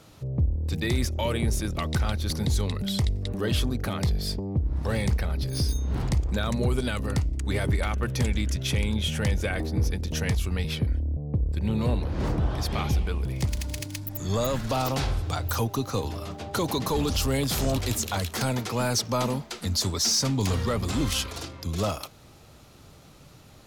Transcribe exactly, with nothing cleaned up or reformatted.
Today's audiences are conscious consumers, racially conscious, brand conscious. Now more than ever, we have the opportunity to change transactions into transformation. The new normal is possibility. Love Bottle by Coca-Cola. Coca-Cola transformed its iconic glass bottle into a symbol of revolution through love.